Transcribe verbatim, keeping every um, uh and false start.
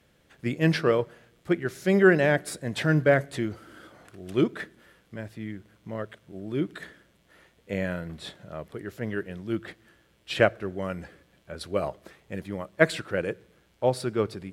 the intro, put your finger in Acts and turn back to Luke, Matthew, Mark, Luke, and uh, put your finger in Luke chapter one as well. And if you want extra credit, also go to the